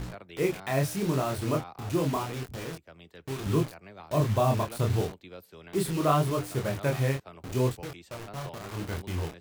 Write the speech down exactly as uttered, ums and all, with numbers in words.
एक ऐसी मुलाजमत जो मारिफ है, लुत्फ और बामकसद हो। इस मुलाजमत से बेहतर है जो करती हो।